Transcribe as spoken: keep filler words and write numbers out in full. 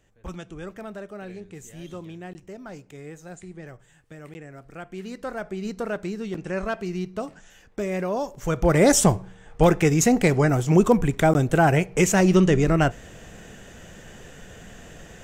Pues me tuvieron que mandar con alguien que sí domina el tema y que es así, pero, pero miren, rapidito, rapidito, rapidito, y entré rapidito, pero fue por eso, porque dicen que, bueno, es muy complicado entrar, ¿eh? Es ahí donde vieron a...